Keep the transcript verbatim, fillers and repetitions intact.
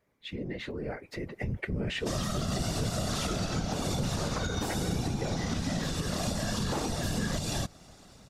She initially acted in commercials for video industry.